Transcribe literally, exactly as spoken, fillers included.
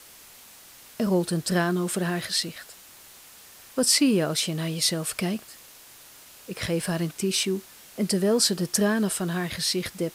Er rolt een traan over haar gezicht. Wat zie je als je naar jezelf kijkt? Ik geef haar een tissue en terwijl ze de tranen van haar gezicht dept,